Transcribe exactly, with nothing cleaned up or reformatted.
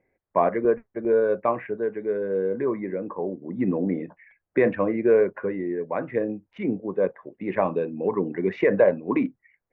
把这个这个当时的这个六亿人口、五亿农民变成一个可以完全禁锢在土地上的某种这个现代奴隶。